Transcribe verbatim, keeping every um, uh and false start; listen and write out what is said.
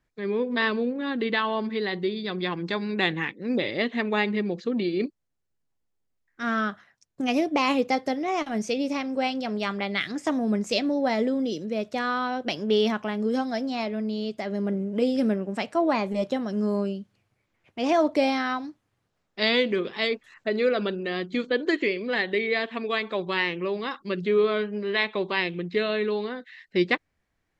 Mày muốn ba muốn ờ, đi đâu không hay là đi vòng vòng trong Đà Nẵng để tham quan thêm một số điểm? À, ngày thứ ba thì tao tính là mình sẽ đi tham quan vòng vòng Đà Nẵng, xong rồi mình sẽ mua quà lưu niệm về cho bạn bè hoặc là người thân ở nhà rồi nè, tại vì mình đi thì mình cũng phải có quà về cho mọi người. Mày thấy ok không? Ê được, ê hình như là mình ờ, chưa tính tới chuyện là đi ờ, tham quan cầu vàng luôn á, mình chưa ra cầu vàng mình chơi luôn á, thì chắc